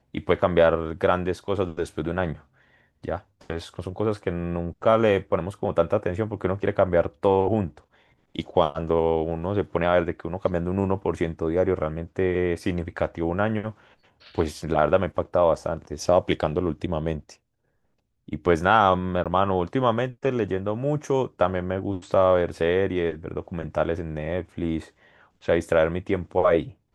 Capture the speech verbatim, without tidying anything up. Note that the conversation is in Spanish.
y puede cambiar grandes cosas después de un año. Ya, pues son cosas que nunca le ponemos como tanta atención porque uno quiere cambiar todo junto. Y cuando uno se pone a ver de que uno cambiando un uno por ciento diario realmente es significativo un año, pues la verdad me ha impactado bastante. He estado aplicándolo últimamente. Y pues nada, mi hermano, últimamente leyendo mucho, también me gusta ver series, ver documentales en Netflix, o sea, distraer mi tiempo ahí.